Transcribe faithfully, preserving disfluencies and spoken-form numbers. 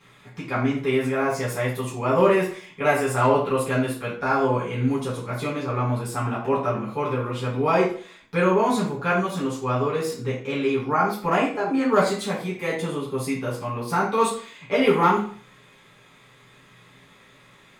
Prácticamente es gracias a estos jugadores, gracias a otros que han despertado en muchas ocasiones. Hablamos de Sam Laporta, a lo mejor de Rashad White, pero vamos a enfocarnos en los jugadores de L A Rams. Por ahí también Rashid Shaheed, que ha hecho sus cositas con los Santos. L A Rams